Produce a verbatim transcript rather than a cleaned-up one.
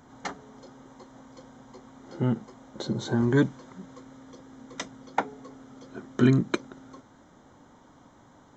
Hmm, doesn't sound good. Blink.